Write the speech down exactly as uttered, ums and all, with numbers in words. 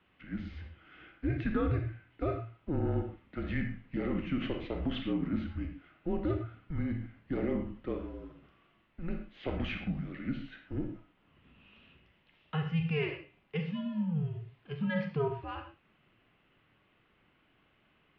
Entidade, tá? Oh, tá de yarau chu sa sabus la res me. O tá me yarau tá, né? Sabusiku res. Así que es un es una estrofa